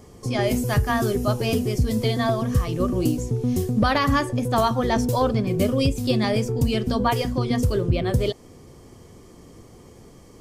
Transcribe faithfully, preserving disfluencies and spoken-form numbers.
Se ha destacado el papel de su entrenador Jairo Ruiz. Barajas está bajo las órdenes de Ruiz, quien ha descubierto varias joyas colombianas de la